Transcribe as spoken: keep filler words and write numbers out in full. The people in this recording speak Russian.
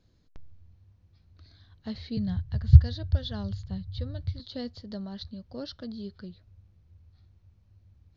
афина расскажи пожалуйста чем отличается домашняя кошка дикой